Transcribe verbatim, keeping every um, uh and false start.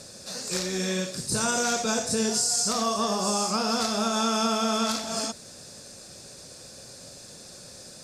اقتربت الساعة